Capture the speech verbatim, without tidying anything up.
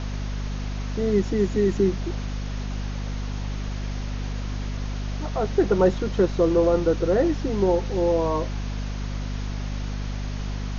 Sì, sì, sì, sì. No, aspetta, ma è successo al novantatreesimo o a...